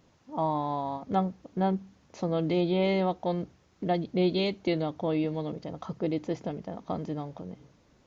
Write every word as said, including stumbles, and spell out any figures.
ああ、なん、なん、そのレゲエはこん、ラレゲエっていうのはこういうものみたいな確立したみたいな感じなんかね。